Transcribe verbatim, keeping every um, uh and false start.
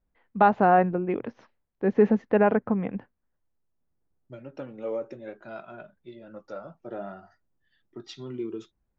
basada en los libros. Entonces esa sí te la recomiendo. Bueno, también la voy a tener acá ah, eh, anotada para próximos libros